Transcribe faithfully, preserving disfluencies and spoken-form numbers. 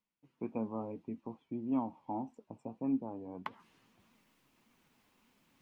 peut avoir été poursuivi en France à certaines périodes.